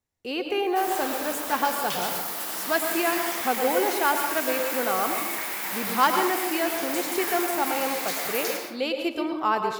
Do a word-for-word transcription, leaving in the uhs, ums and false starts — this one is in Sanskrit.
एतेन सन्त्रस्तः सः स्वस्य खगोलशास्त्रवेतॄणां विभाजनस्य सुनिश्चितं समयं पत्रे लेखितुम् आदिशत्।